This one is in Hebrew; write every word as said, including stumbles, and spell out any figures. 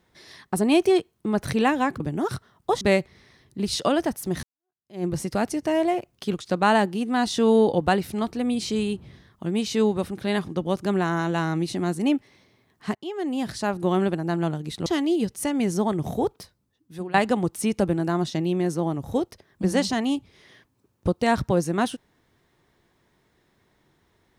אז אני הייתי מתחילה רק בנוח, או בלשאול את עצמך בסיטואציות האלה, כאילו כשאתה בא להגיד משהו, או בא לפנות למישהי, או למישהו, באופן כללי אנחנו מדברות גם למי שמאזינים, האם אני עכשיו גורם לבן אדם לא להרגיש לו? שאני יוצא מאזור הנוחות, ואולי גם מוציא את הבן אדם השני מאזור הנוחות, בזה שאני פותח פה איזה משהו,